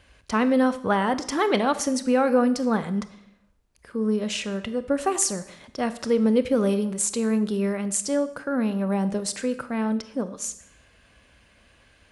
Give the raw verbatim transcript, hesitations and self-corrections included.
Time enough, lad, time enough, since we are going to land, coolly assured the professor, deftly manipulating the steering gear and still currying around those tree-crowned hills.